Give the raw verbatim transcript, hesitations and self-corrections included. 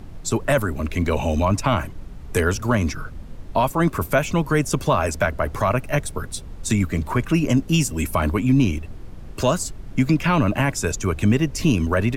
so everyone can go home on time. There's Grainger, offering professional-grade supplies backed by product experts so you can quickly and easily find what you need. Plus, you can count on access to a committed team ready to